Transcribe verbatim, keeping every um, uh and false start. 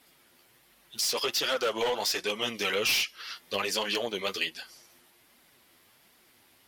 Il se retira d'abord dans ses domaines de Loches, dans les environs de Madrid.